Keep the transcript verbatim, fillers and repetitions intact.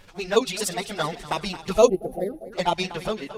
We know Jesus and make him known by being devoted to prayer and by being devoted